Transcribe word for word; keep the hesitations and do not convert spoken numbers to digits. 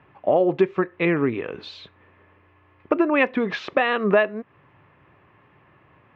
all different areas. But then we have to expand that